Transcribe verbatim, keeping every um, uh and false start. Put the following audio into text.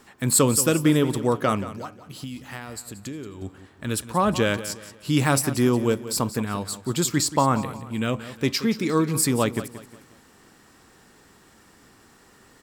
And so instead of being able to work on what he has to do and his projects, he has to deal with something else. We're just responding, you know? They treat the urgency like it's